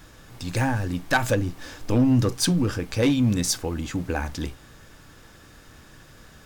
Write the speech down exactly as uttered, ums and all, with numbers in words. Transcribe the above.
Die gali Tafeli, drunter zuche geheimnisvolle Schubladli.